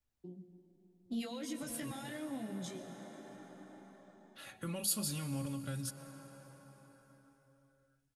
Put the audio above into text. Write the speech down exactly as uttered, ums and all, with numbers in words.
E hoje você mora onde? Eu moro sozinho, eu moro na praia de...